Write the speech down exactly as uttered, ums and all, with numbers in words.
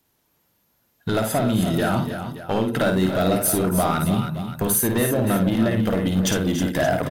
La famiglia, oltre a dei palazzi urbani, possedeva una villa in provincia di Viterbo.